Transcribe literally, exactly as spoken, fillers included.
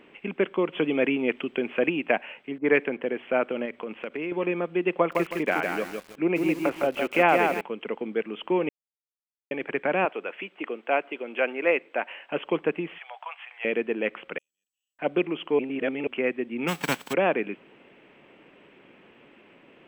Il percorso di Marini è tutto in salita, il diretto interessato ne è consapevole ma vede qualche spiraglio. Lunedì il passaggio chiave, l'incontro con Berlusconi viene preparato da fitti contatti con Gianni Letta, ascoltatissimo consigliere dell'ex premier. A Berlusconi Ramino chiede di non trascurare le